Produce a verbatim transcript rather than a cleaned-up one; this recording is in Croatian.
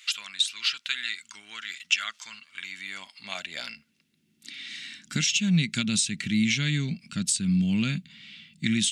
Poštovani slušatelji, govori đakon Livio Marijan. Kršćani kada se križaju, kad se mole ili